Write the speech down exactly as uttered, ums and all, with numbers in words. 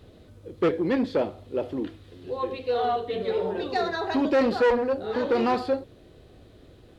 Per començar, la flor. Tout ensemble, tout en os,